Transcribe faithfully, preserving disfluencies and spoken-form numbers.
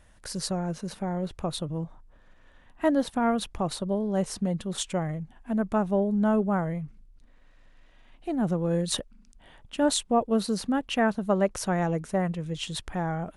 exercise as far as possible, and as far as possible less mental strain, and above all no worry. In other words, just what was as much out of Alexei Alexandrovich's power